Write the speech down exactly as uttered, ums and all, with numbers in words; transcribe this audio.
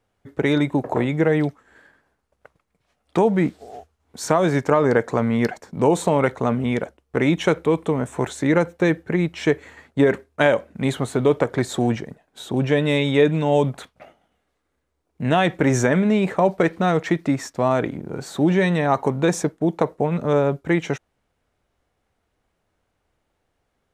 priliku, koji igraju. To bi savezi trebali reklamirati, doslovno reklamirati, pričati o tome, forsirati te priče, jer evo, nismo se dotakli suđenja. Suđenje je jedno od najprizemnijih, a opet najočitijih stvari. Suđenje, ako deset puta pon- pričaš